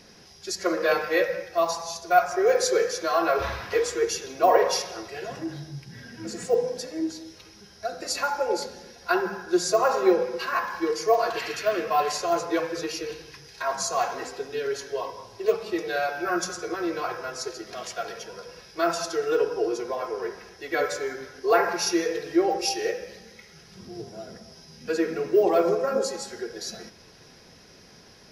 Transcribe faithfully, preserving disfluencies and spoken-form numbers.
Just coming down here, past just about through Ipswich. Now I know Ipswich and Norwich don't get on. There's a football teams. Now this happens. And the size of your pack, your tribe, is determined by the size of the opposition outside, and it's the nearest one. You look in uh, Manchester, Man United, Man City can't stand each other. Manchester and Liverpool, there's a rivalry. You go to Lancashire and Yorkshire, oh no. There's even a war over roses, for goodness sake.